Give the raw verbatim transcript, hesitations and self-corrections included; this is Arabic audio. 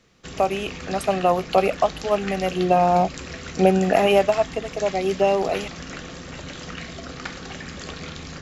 الطريق مثلا لو الطريق أطول من ال من هي دهب كده كده بعيدة وأي